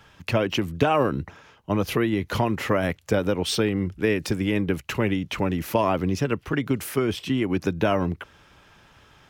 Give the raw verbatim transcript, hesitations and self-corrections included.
coach of Durham, on a three-year contract uh, that'll see him there to the end of twenty twenty-five. And he's had a pretty good first year with the Durham.